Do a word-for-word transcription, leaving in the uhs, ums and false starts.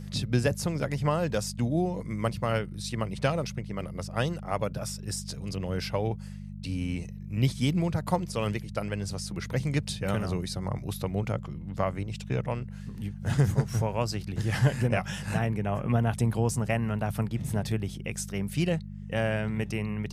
Besetzung, sag ich mal, das Duo. Manchmal ist jemand nicht da, dann springt jemand anders ein, aber das ist unsere neue Show, die nicht jeden Montag kommt, sondern wirklich dann, wenn es was zu besprechen gibt. Ja, genau. Also ich sag mal, am Ostermontag war wenig Triathlon. Voraussichtlich, ja, genau. Ja. Nein, genau, immer nach den großen Rennen und davon gibt es natürlich extrem viele äh, mit den mit